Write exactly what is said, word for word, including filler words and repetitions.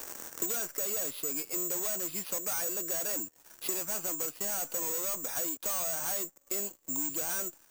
ugaaska ayaa sheegay in dhawaan heshiis socda ay la gaareen Shariif Xasan balse haatan uga baxay taa ahayd in guud ahaan